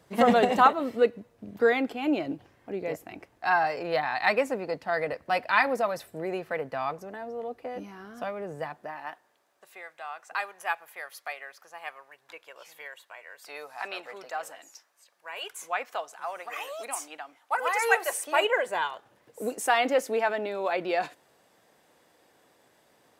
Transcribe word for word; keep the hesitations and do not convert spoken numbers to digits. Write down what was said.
from the top of the Grand Canyon. What do you guys think? Uh, yeah, I guess if you could target it. Like, I was always really afraid of dogs when I was a little kid. Yeah. So I would have zapped that. The fear of dogs? I would zap a fear of spiders because I have a ridiculous fear of spiders. Do have I mean, who doesn't? Right? Wipe those out again. Right? We don't need them. Why don't we just wipe the spiders out? We, scientists, we have a new idea.